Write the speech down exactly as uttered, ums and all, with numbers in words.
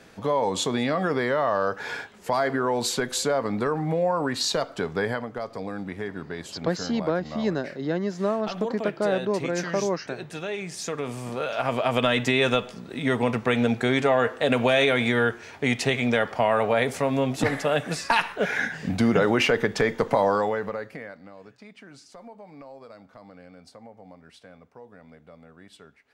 goes. So the younger they are, five-year-olds, six, seven, they're more receptive. They haven't got the learned behavior-based interference. Спасибо, Афина. Я не знала, что ты такая добрая и хорошая. Do they sort of have have an idea that you're going to bring them good, or in a way, are you are you taking their power away from them sometimes? Dude, I wish I could take the power away, but I can't. No, the teachers, some of them know that I'm coming in, and some of them understand the program. They've done their research.